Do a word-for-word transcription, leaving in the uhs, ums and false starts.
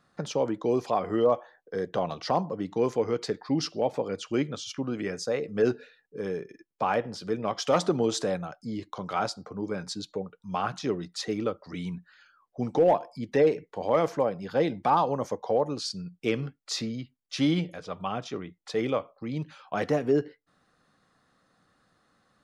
så er vi gået fra at høre øh, Donald Trump, og vi er gået fra at høre Ted Cruz skrue op for retorikken, og så sluttede vi altså af med øh, Bidens vel nok største modstander i kongressen på nuværende tidspunkt, Marjorie Taylor Greene. Hun går i dag på højrefløjen i reglen bare under forkortelsen M T G, altså Marjorie Taylor Greene, og er derved